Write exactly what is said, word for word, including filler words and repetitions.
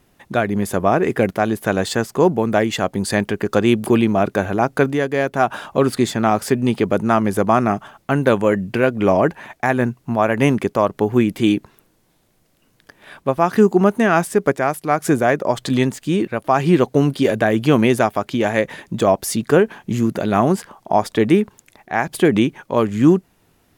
گاڑی میں سوار ایک اڑتالیس سالہ شخص کو بوندائی شاپنگ سینٹر کے قریب گولی مار کر ہلاک کر دیا گیا تھا اور اس کی شناخت سڈنی کے بدنام زبانہ under world drug lord Alan مارڈین کے طور پر ہوئی تھی۔ وفاقی حکومت نے آج سے پچاس لاکھ سے زائد آسٹریلینز کی رفاہی رقوم کی ادائیگیوں میں اضافہ کیا ہے۔ جاب سیکر، یوتھ الاؤنس، آسٹڈی، ایپسٹڈی اور یوتھ